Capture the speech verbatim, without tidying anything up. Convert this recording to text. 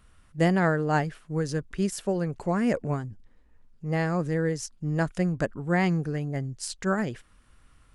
Then our life was a peaceful and quiet one. Now there is nothing but wrangling and strife.